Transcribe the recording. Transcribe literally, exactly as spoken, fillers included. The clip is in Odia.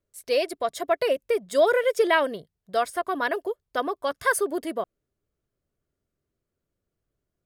ଷ୍ଟେଜ୍ ପଛପଟେ ଏତେ ଜୋର୍‌ରେ ଚିଲ୍ଲାଅନି । ଦର୍ଶକମାନଙ୍କୁ ତମ କଥା ଶୁଭୁଥିବ ।